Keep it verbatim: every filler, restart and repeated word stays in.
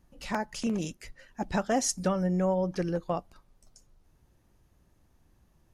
Cas cliniques apparaissent dans le nord de l'Europe.